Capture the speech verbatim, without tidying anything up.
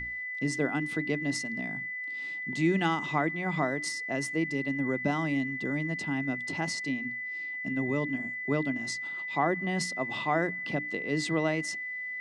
Is there unforgiveness in there? Do not harden your hearts as they did in the rebellion during the time of testing in the wilderness. Hardness of heart kept the Israelites